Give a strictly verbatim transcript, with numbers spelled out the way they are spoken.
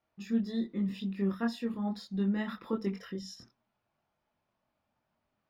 Judy une figure rassurante de mère protectrice.